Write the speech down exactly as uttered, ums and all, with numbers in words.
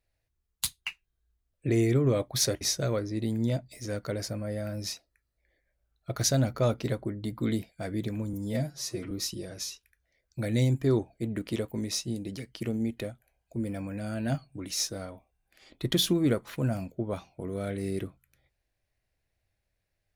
Leero lwakusatu essaawa ziri nnya ez'akalasamayanzi. Akasana kaakira ku diguli abiri mu nnya Selusiyasi nga n'empewo eddukira ku misinde gya kilomita kkumi na munaana buli ssaawa. Tetusuubira kufuna nkuba olwaleero.